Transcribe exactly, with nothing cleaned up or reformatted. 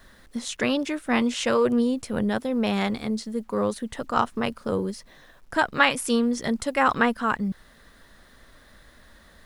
The stranger friend showed me to another man and to the girls, who took off my clothes, cut my seams, and took out my cotton.